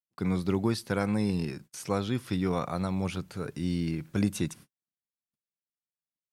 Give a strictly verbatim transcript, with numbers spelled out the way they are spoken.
но с другой стороны, сложив ее, она может и полететь.